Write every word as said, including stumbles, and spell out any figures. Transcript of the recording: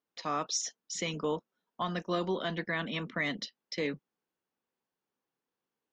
Tops single on the Global Underground imprint, too.